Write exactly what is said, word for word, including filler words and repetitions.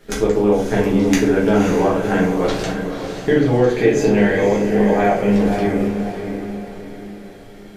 Slip a little penny in because I've done it a lot of times, but here's the worst case scenario what will happen if you